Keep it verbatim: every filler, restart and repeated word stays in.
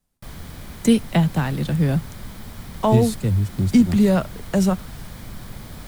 Det er dejligt at høre. Og det skal jeg huske, I bliver, altså,